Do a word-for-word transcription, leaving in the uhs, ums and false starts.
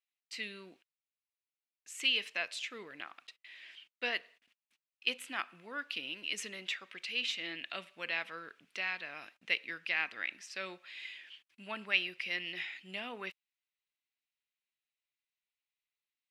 to see if that's true or not. But it's not working is an interpretation of whatever data that you're gathering. So one way you can know if